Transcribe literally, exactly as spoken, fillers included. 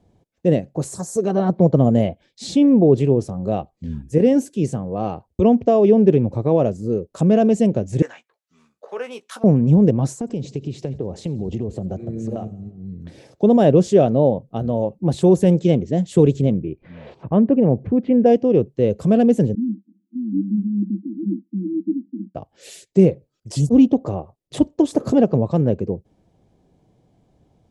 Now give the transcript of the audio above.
でね、これさすがだなと思ったのがね、辛坊治郎さんが、うん、ゼレンスキーさんはプロンプターを読んでるにもかかわらず、カメラ目線からずれないと。これに多分日本で真っ先に指摘した人が辛坊治郎さんだったんですが、この前ロシアの、あの、まあ、勝戦記念日ですね、勝利記念日。あの時にもプーチン大統領ってカメラ目線じゃない。で、自撮りとか、ちょっとしたカメラかもわかんないけど、